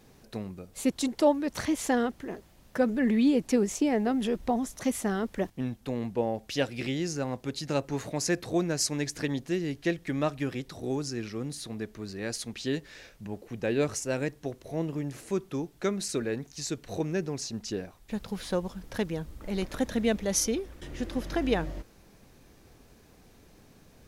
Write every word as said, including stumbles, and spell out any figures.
Tombe. C'est une tombe très simple, comme lui était aussi un homme, je pense, très simple. Une tombe en pierre grise, un petit drapeau français trône à son extrémité et quelques marguerites roses et jaunes sont déposées à son pied. Beaucoup d'ailleurs s'arrêtent pour prendre une photo, comme Solène qui se promenait dans le cimetière. Je la trouve sobre, très bien. Elle est très très bien placée, je trouve très bien.